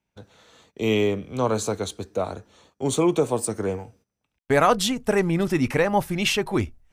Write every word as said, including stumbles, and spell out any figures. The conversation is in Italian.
e non resta che aspettare. Un saluto e forza Cremo. Per oggi tre minuti di Cremo finisce qui.